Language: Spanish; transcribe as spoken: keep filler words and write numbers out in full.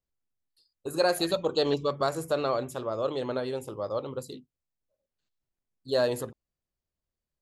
Es gracioso porque mis papás están en Salvador, mi hermana vive en Salvador, en Brasil. Ya, mis papás